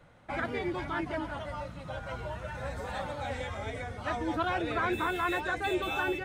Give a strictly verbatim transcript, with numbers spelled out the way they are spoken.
हिंदुस्तान के दूसरा इमरान खान लाना चाहता है हिंदुस्तान के